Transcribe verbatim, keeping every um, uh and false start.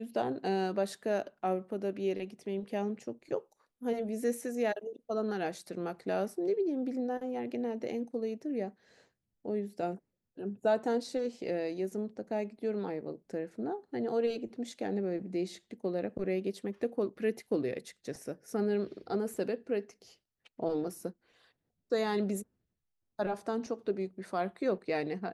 yüzden, eee, başka Avrupa'da bir yere gitme imkânım çok yok. Hani, vizesiz yerleri falan araştırmak lazım. Ne bileyim, bilinen yer genelde en kolayıdır ya, o yüzden. Zaten şey, eee, yazın mutlaka gidiyorum Ayvalık tarafına. Hani, oraya gitmişken de böyle bir değişiklik olarak oraya geçmek de kol pratik oluyor açıkçası. Sanırım ana sebep pratik olması. Da yani bizim taraftan çok da büyük bir farkı yok yani. Ha